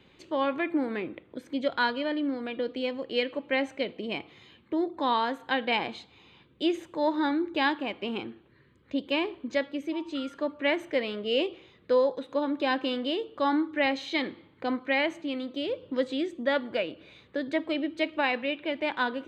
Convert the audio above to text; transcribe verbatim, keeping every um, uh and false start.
Forward movement, उसकी जो आगे वाली मूवमेंट होती है वो एयर को प्रेस करती है, टू कॉज अ डैश, इसको हम क्या कहते हैं? ठीक है, जब किसी भी चीज़ को प्रेस करेंगे तो उसको हम क्या कहेंगे? कंप्रेशन। कंप्रेस्ड यानी कि वो चीज़ दब गई। तो जब कोई भी ऑब्जेक्ट वाइब्रेट करता है, आगे की